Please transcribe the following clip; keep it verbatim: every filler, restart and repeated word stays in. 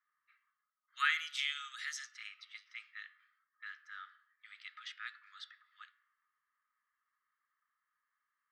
Why did you hesitate? Did you think that that um, you would get pushed back or most people would?